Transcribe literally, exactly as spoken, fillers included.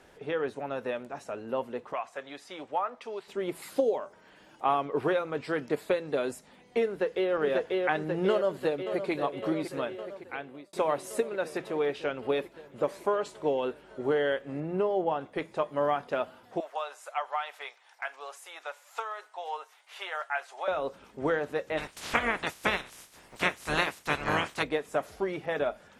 Here is one of them. That's a lovely cross. And you see one, two, three, four um, Real Madrid defenders in the area, the and the none of them picking up Griezmann. And we saw a similar situation with the first goal, where no one picked up Morata, who was arriving. And we'll see the third goal here as well, where the entire defense gets left and Morata gets a free header.